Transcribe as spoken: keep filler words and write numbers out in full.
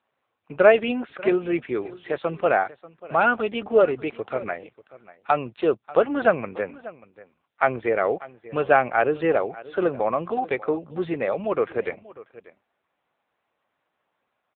Driving skill review सेसनफोरा माबायदि गुवारै बेखेवथारनाय आं जोबोद मोजां मोनदों। आं जेराव मोजां आरो जेराव सोलोंबावनांगौ बेखौ बुजिनायाव मदद होदों।